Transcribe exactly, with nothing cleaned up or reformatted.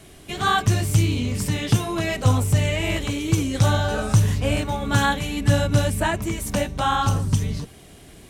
Que s'il sait jouer, danser, rire, et mon mari ne me satisfait pas.